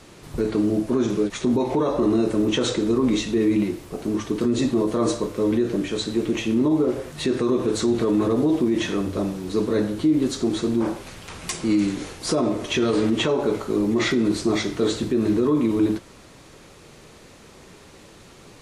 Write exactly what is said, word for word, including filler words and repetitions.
Поэтому просьба, чтобы аккуратно на этом участке дороги себя вели, потому что транзитного транспорта летом сейчас идет очень много. Все торопятся утром на работу, вечером там забрать детей в детском саду. И сам вчера замечал, как машины с нашей второстепенной дороги вылетают.